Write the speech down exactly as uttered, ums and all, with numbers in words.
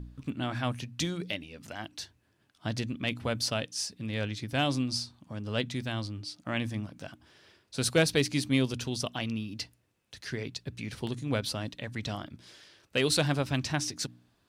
didn't know how to do any of that. I didn't make websites in the early two thousands or in the late two thousands or anything like that. So Squarespace gives me all the tools that I need to create a beautiful looking website every time. They also have a fantastic